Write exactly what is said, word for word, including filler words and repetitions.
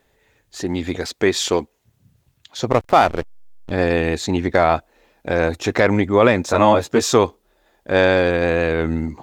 significa spesso sopraffare, eh, significa eh, cercare un'equivalenza, no? E spesso eh,